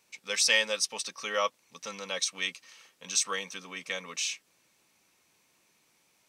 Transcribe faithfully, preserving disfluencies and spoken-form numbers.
they're saying that it's supposed to clear up within the next week and just rain through the weekend, which